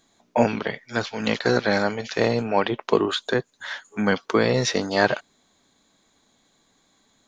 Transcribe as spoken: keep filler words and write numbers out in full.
hombre, las muñecas realmente deben morir por usted. ¿ me puede enseñar